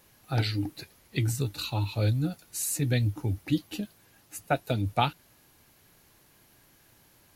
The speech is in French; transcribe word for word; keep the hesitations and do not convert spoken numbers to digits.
Ajoute Exotra Run, Sebenco Peak, Stanton Park.